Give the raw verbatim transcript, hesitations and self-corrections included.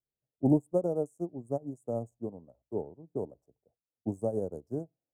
Uluslararası Uzay İstasyonu'na doğru yola çıktı. Uzay aracı